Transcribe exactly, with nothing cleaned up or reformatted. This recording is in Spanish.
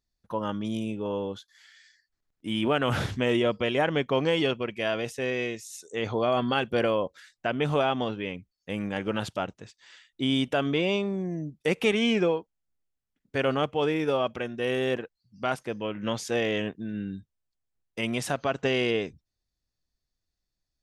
con amigos y bueno, medio pelearme con ellos porque a veces eh, jugaban mal, pero también jugábamos bien en algunas partes. Y también he querido, pero no he podido aprender básquetbol, no sé, mm, en esa parte